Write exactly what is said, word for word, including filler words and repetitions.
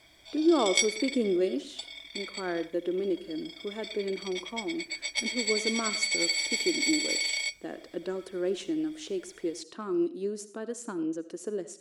"Do you also speak English?" inquired the Dominican, who had been in Hong Kong and who was a master of pidgin English, that adulteration of Shakespeare's tongue used by the sons of the Celestials.